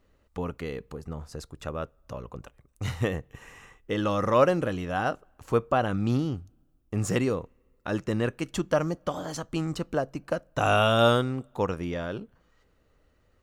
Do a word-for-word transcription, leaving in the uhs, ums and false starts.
porque pues no, se escuchaba todo lo contrario. El horror en realidad fue para mí, en serio, al tener que chutarme toda esa pinche plática tan cordial.